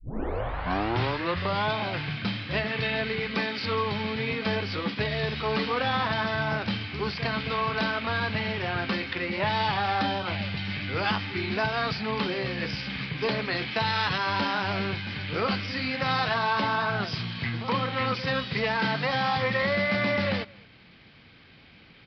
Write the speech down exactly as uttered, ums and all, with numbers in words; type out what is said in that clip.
En el inmenso universo cerco y voraz, buscando la manera de crear afiladas nubes de metal, oxidadas por la ausencia de aire.